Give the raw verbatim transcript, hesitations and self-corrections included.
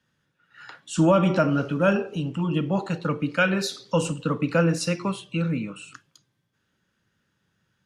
Su hábitat natural incluye bosques tropicales o subtropicales secos y ríos.